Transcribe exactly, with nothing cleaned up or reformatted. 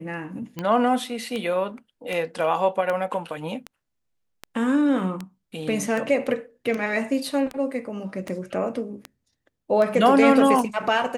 nada, ¿no? No, no, sí, sí, yo eh, trabajo para una compañía Ah, y pensaba to- que, porque me habías dicho algo que como que te gustaba tu, o es que tú no, no, tienes tu no, oficina aparte.